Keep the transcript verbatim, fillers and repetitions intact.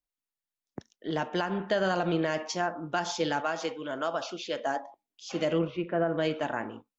La planta de laminatge va ser la base d'una nova societat siderúrgica del Mediterrani.